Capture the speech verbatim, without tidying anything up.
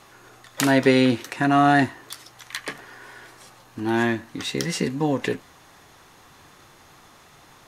Maybe, can I? No, you see this is more to